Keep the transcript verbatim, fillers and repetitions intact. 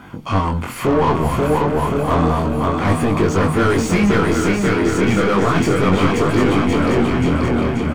Um, for for um, I think is a very senior, you know, there are lots of things you can do.